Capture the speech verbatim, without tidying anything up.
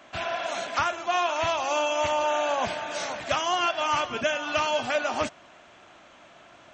أرواح يا أبا عبد الله الحسين